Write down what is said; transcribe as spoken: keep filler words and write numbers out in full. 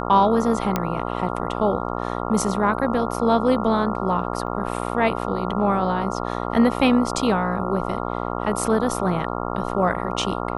All was as Henriette had foretold. Missus Rockerbilt's lovely blonde locks were frightfully demoralized, and the famous tiara with it had slid aslant athwart her cheek.